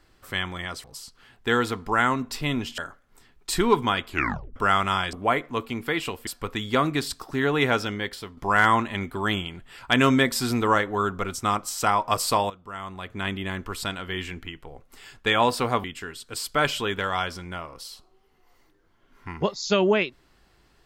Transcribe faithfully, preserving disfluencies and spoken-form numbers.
family has rules. There is a brown tinge there. Two of my kids have brown eyes, white-looking facial features, but the youngest clearly has a mix of brown and green. I know mix isn't the right word, but it's not sol- a solid brown like ninety-nine percent of Asian people. They also have features, especially their eyes and nose. Hmm. Well, so wait.